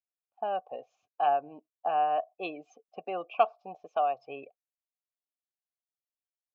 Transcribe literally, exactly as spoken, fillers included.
purpose um, uh, is to build trust in society